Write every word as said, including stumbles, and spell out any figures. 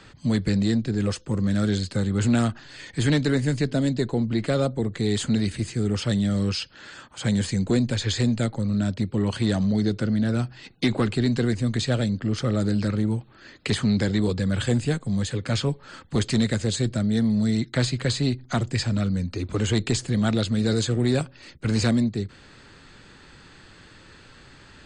muy pendiente de los pormenores de este arribo. Es una es una intervención ciertamente complicada porque es un edificio de los años los años cincuenta, sesenta con una tipología muy determinada, y cualquier intervención que se haga, incluso a la del derribo, que es un derribo de emergencia, como es el caso, pues tiene que hacerse también muy casi casi artesanalmente, y por eso hay que extremar las medidas de seguridad precisamente